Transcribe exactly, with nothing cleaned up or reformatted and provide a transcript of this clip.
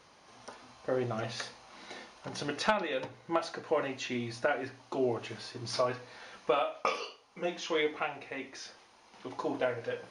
Very nice. And some Italian mascarpone cheese. That is gorgeous inside. But make sure your pancakes have cooled down a bit